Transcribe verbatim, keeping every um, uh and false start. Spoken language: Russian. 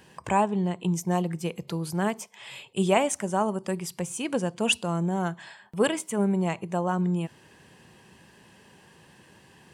правильно и не знали, где это узнать. И я ей сказала в итоге спасибо за то, что она вырастила меня и дала мне